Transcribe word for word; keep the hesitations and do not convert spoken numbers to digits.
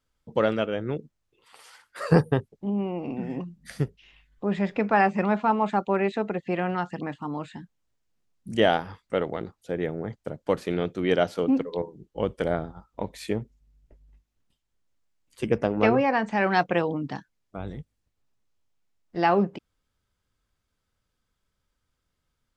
por andar desnudo. Mm, pues es que para hacerme famosa por eso prefiero no hacerme famosa. Ya, pero bueno, sería un extra, por si no tuvieras Mm, otro, otra opción. Sí que tan Te malo. voy a lanzar una pregunta, Vale. la última.